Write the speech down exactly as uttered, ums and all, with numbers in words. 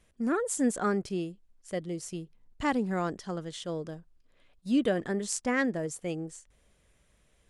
"Nonsense, Auntie," said Lucy, patting her Aunt Tulliver's shoulder. "You don't understand those things."